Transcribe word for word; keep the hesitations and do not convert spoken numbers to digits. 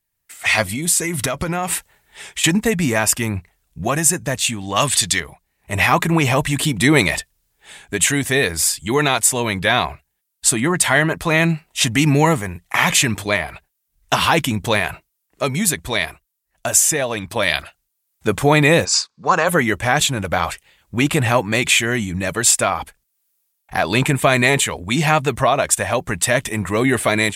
Have you saved up enough? Shouldn't they be asking, what is it that you love to do, and how can we help you keep doing it? The truth is, you're not slowing down. So your retirement plan should be more of an action plan, a hiking plan, a music plan, a sailing plan. The point is, whatever you're passionate about, we can help make sure you never stop. At Lincoln Financial, we have the products to help protect and grow your financial